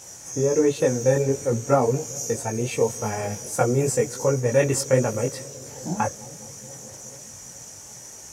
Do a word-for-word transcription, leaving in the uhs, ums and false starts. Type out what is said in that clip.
Yellowish and then uh, brown, there's an issue of uh, some insects called the red spider mite. Mm-hmm.